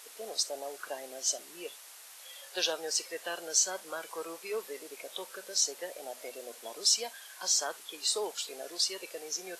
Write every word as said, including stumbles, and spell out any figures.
Jednostavna Украина за мир. Државниот секретар на САД Марко Рубио вели дека топката сега е на теренот на Русија, а САД ќе ги соопшти на Русија дека нејзиниот